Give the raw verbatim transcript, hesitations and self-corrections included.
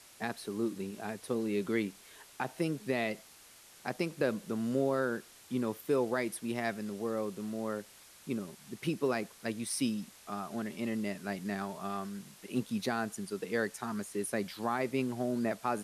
Absolutely. I totally agree. I think that I think the the more, you know, Phil Wrights we have in the world, the more, you know, the people like like you see uh, on the internet like now, um, the Inky Johnsons or the Eric Thomases, like driving home that positive